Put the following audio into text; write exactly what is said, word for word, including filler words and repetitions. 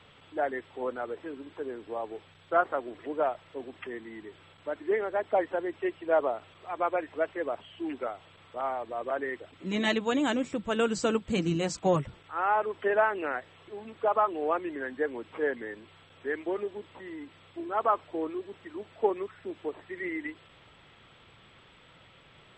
lale khona besenza umsebenzi wabo sasa kuvuka sokuphelile but njengakaqalisa bechechi laba ababalisi bathe basuka babaleka. Nina libona ngani uhlupho lolu soluphelile esikolo? Ah luphelanga. Umcabango wami mina njengochairman bembona ukuthi kungaba khona ukuthi lukhona uhlupho sibili